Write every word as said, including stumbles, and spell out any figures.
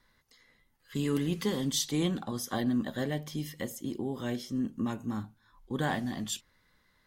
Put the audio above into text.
Rhyolithe entstehen aus einem relativ SiO-reichen Magma oder einer Entspannung.